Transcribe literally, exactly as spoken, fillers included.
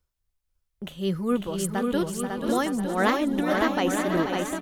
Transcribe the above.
ঘেঁহুৰ বস্তাটোত মই মৰা এন্দুৰ এটা পাইছিলোঁ।